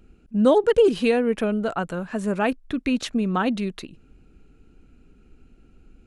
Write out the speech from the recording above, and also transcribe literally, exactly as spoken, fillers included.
Nobody here, returned the other, has a right to teach me my duty.